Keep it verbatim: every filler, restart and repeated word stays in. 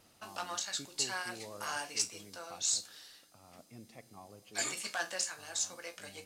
Vamos a escuchar a distintos participantes hablar sobre proyectos